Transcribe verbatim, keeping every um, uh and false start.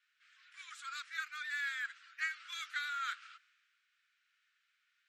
¡Puso la pierna bien! ¡En Boca!